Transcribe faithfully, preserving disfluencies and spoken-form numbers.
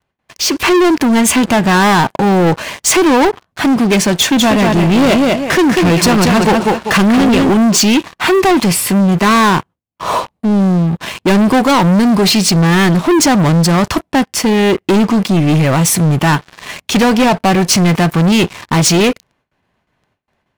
십팔 년 동안 살다가 오, 새로 한국에서 출발하기 위해 큰 결정을 하고 강릉에 온 지 한 달 됐습니다. 음, 연고가 없는 곳이지만 혼자 먼저 텃밭을 일구기 위해 왔습니다. 기러기 아빠로 지내다 보니 아직